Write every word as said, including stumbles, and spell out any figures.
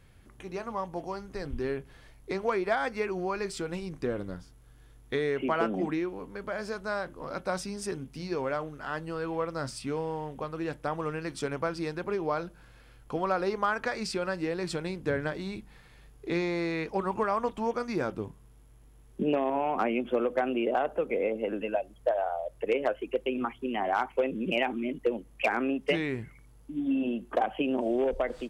Quería nomás un poco entender. En Guairá ayer hubo elecciones internas. Eh, sí, para señor. Cubrir, me parece hasta, hasta sin sentido, ¿verdad? Un año de gobernación, cuando que ya estamos en elecciones para el siguiente, pero igual, como la ley marca, hicieron ayer elecciones internas y eh, Honor Corado no tuvo candidato. No, hay un solo candidato que es el de la lista tres, así que te imaginarás, fue meramente un trámite sí. y casi no hubo participación.